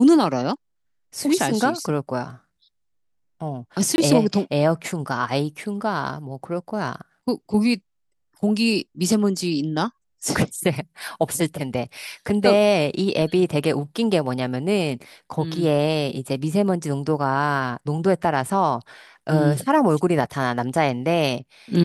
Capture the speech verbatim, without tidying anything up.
저는 알아요? 혹시 알 수 스위스인가? 있어요? 그럴 거야. 어, 아, 스위스 에, 거기 동, 에어큐인가, 아이큐인가, 뭐, 그럴 거야. 그, 거기 공기 미세먼지 있나? 글쎄, 없을 텐데. 어, 근데 이 앱이 되게 웃긴 게 뭐냐면은, 음, 거기에 이제 미세먼지 농도가, 농도에 따라서, 어, 음, 사람 얼굴이 나타나, 남자애인데, 음.